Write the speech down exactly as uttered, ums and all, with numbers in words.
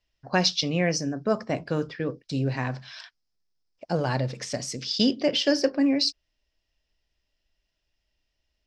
questionnaires in the book that go through, do you have a lot of excessive heat that shows up when you're